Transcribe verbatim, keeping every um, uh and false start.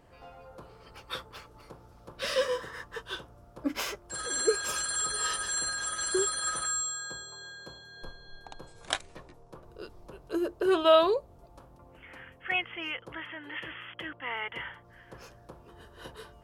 Hello? Francie, listen, this is stupid.